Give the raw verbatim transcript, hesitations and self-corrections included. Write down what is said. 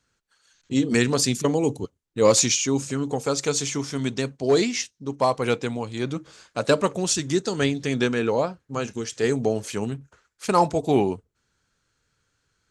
E mesmo assim foi uma loucura. Eu assisti o filme, confesso que assisti o filme depois do Papa já ter morrido, até para conseguir também entender melhor, mas gostei, um bom filme. Final um pouco